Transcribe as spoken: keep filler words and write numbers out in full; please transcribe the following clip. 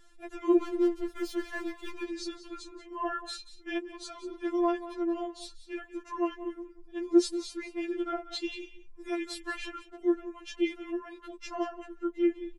And the moment of Mister Kennedy Kennedy says pleasant remarks, made themselves a big life to Rose, there in the drawing room, and listlessly handed about tea, with that expression of boredom which gave it a wrinkle charm to her beauty.